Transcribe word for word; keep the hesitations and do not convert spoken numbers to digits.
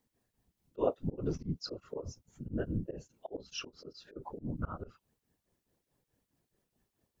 Dort wurde sie zur Vorsitzenden des Ausschusses für Kommunale Fragen.